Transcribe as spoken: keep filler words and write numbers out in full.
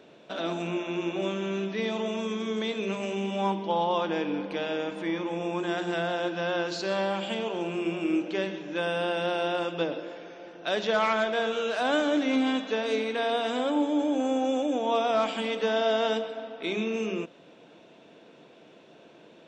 منذر منهم وقال الكافرون هذا ساحر كذاب أجعل الآلهة إلها واحدا إن